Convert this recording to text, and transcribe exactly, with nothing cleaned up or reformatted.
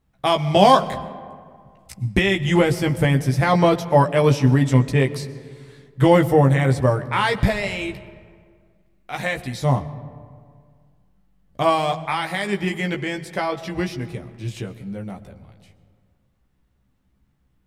Uh, Mark, big U S M fan, says, how much are L S U regional ticks going for in Hattiesburg? I paid a hefty sum. Uh, I had to dig into Ben's college tuition account. Just joking, they're not that much.